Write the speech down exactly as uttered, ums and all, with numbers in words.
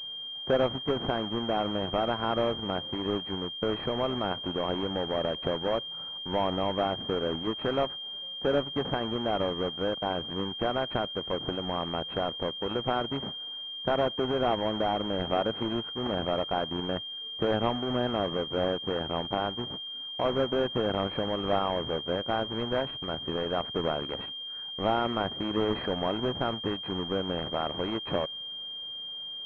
ترافیک سنگین در محور هراز مسیر جنوب به شمال محدوده‌های مبارک‌آباد، وانا و سرایی چلاف. ترافیک سنگین در آزادراه قزوین کرج خط فاصله محمدشهر تا پل پردیس. تردد روان در محور فیروزکوه، محور قدیم تهران بومن، آزادراه تهران پردیس، آزادراه تهران شمال و آزادراه قزوین دشت مسیرهای رفت و برگشت و مسیر شمال به سمت جنوب محورهای چهار